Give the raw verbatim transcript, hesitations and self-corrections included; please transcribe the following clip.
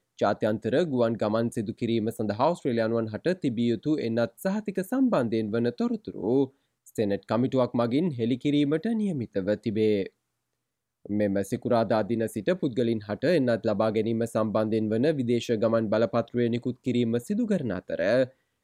ජාත්‍යන්තර ගුවන් ගමන් සිදු කිරීම සඳහා ඕස්ට්‍රේලියානුවන් හට තිබිය යුතු එන්නත් සහතික සම්බන්ධයෙන් වන තොරතුරු සෙනෙට් කමිටුවක් මගින් හෙළි කිරීමට නියමිතව තිබේ. මෙම සිකුරාදා දින සිට පුද්ගලින් හට එන්නත් ලබා ගැනීම සම්බන්ධයෙන් වන විදේශ ගමන් බලපත්‍රය නිකුත් කිරීම සිදු කරන අතර